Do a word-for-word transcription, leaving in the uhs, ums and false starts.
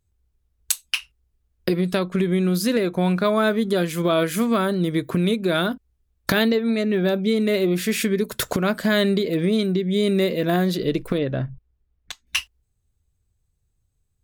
Ebitakuri binuzire kwonka wabirya juba juba nibikuniga kandi ebimwe nibiba byine ebishushu birikutukura kandi ebindi byine erangi erikwera.